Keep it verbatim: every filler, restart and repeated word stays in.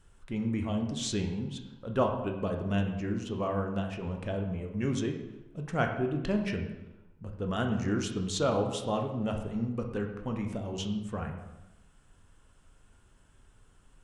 Working behind the scenes, adopted by the managers of our National Academy of Music, attracted attention, but the managers themselves thought of nothing but their twenty thousand francs.